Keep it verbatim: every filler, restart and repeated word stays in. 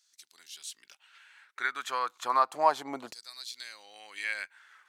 이렇게 보내주셨습니다. 그래도 저 전화 통화하신 분들 대단하시네요. 예,